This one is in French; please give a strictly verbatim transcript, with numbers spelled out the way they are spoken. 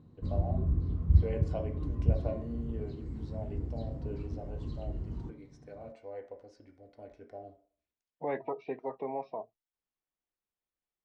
Les parents, tu vas être avec toute la famille, euh, les cousins, les tantes, euh, les arrière-tantes, des trucs, et cetera. Tu vois, et pas passer du bon temps avec les parents. Ouais, exact- c'est exactement ça.